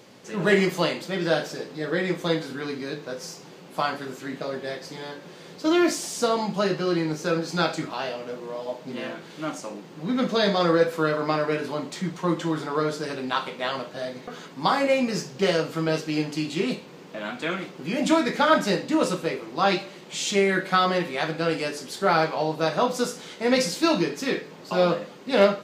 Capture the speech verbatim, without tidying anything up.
Radiant Flames. Maybe that's it. Yeah, Radiant Flames is really good. That's fine for the three color decks, you know. So there's some playability in the set. I'm just not too high on it overall. You know? Yeah, not so. We've been playing Mono Red forever. Mono Red has won two Pro Tours in a row, so they had to knock it down a peg. My name is Dev from S B M T G. And I'm Tony. If you enjoyed the content, do us a favor. Like, share, comment. If you haven't done it yet, subscribe. All of that helps us, and it makes us feel good, too. So, you know.